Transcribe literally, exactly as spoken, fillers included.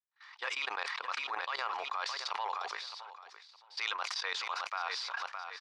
ja ilmeettömät kuin ajanmukaisissa valokuvissa. Silmät seisovat päässä.